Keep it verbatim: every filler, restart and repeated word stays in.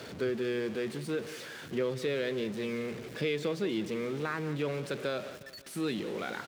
对对对，就是有些人已经可以说是已经滥用这个自由了啦。